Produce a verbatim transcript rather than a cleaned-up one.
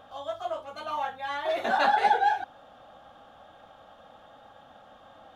โอ้ก็ตลกมาตลอดไง